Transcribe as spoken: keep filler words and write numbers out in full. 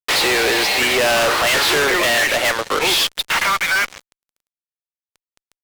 Two is the uh, Lancer and the Hammerverse. Copy that.